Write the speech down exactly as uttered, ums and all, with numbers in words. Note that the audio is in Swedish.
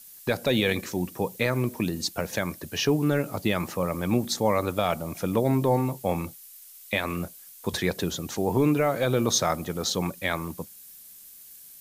Detta ger en kvot på en polis per femtio personer att jämföra med motsvarande värden för London om en på tre tusen tvåhundra eller Los Angeles om en på